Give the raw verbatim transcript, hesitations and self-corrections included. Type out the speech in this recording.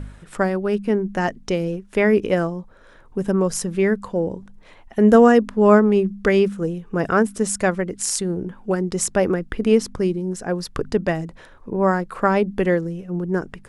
for I awakened that day very ill with a most severe cold, and though I bore me bravely, my aunts discovered it soon, when, despite my piteous pleadings, I was put to bed, where I cried bitterly and would not be